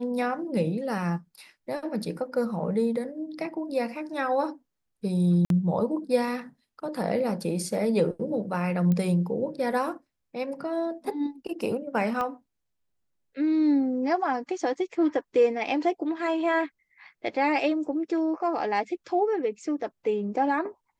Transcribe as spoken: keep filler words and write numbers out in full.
Nhóm nghĩ là nếu mà chị có cơ hội đi đến các quốc gia khác nhau á, thì mỗi quốc gia có thể là chị sẽ giữ một vài đồng tiền của quốc gia đó. Em có thích Ừm, cái kiểu như vậy không? ừm, Nếu mà cái sở thích sưu tập tiền này em thấy cũng hay ha. Thật ra em cũng chưa có gọi là thích thú với việc sưu tập tiền cho lắm.